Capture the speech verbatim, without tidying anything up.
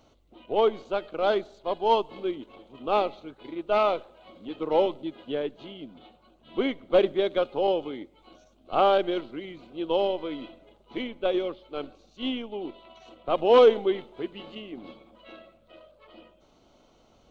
Бой за край свободный в наших рядах не дрогнет ни один. Мы к борьбе готовы, знамя жизни новой. Ты даешь нам силу, с тобой мы победим.